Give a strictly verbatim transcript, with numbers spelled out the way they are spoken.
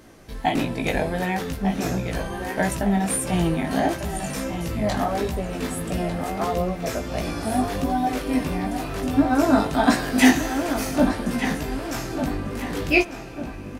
I need to get over there. Mm-hmm. I need to get over there. First, I'm going to stain your lips. Stain your You're always doing stains all over the place. Well, here, here. Uh-uh. Uh-uh. You're